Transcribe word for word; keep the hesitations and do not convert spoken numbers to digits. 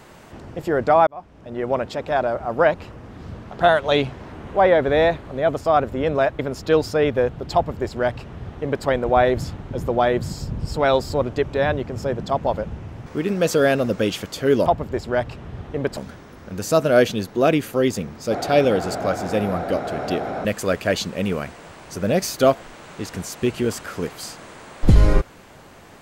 If you're a diver and you want to check out a, a wreck, apparently way over there on the other side of the inlet, you can still see the, the top of this wreck in between the waves. As the waves swells sort of dip down, you can see the top of it. We didn't mess around on the beach for too long. Top of this wreck in between. And the Southern Ocean is bloody freezing, so Taylor is as close as anyone got to a dip. Next location anyway. So the next stop is Conspicuous Cliffs.